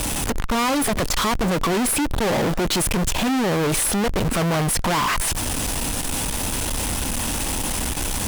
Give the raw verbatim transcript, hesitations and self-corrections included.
The prize at the top of a greasy pole which is continually slipping from one's grasp.